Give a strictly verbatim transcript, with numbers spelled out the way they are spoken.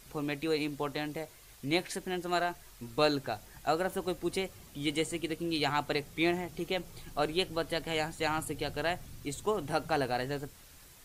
Formative important है। Next friends हमारा बल का, अगर आपसे कोई पूछे कि ये जैसे कि देखेंगे यहाँ पर एक पेड़ है, ठीक है, और ये एक बच्चा क्या है यहाँ से यहाँ से क्या कर रहा है, इसको धक्का लगा रहा है, जैसे